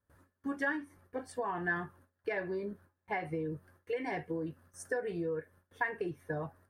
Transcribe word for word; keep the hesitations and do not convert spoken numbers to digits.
Bwdaint Botswana, gewyn, heddiw, glyn ebwy, storïwr, llangeitho.